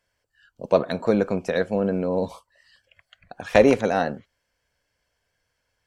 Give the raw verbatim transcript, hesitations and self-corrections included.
وطبعا كلكم تعرفون أنه الخريف الآن